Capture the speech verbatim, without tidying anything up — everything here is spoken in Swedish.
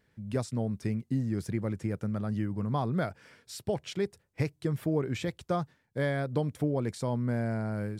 gas någonting i just rivaliteten mellan Djurgården och Malmö. Sportsligt, Häcken får ursäkta. Eh, de två liksom, eh,